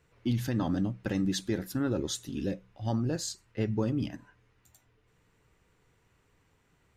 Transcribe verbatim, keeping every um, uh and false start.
Il fenomeno prende ispirazione dallo stile "homeless" e "bohemian".